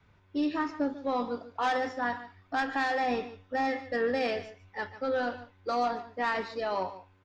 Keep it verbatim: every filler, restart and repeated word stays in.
He has performed with artists like Van Kalen, Glen Velez, and Claudio Lo Cascio.